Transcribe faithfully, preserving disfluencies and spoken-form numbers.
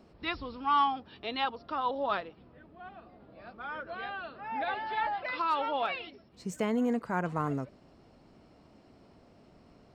This was wrong, and that was cold-hearted. It was. Yep. Murder. Yep. No justice. Cold-hearted. She's standing in a crowd of onlookers.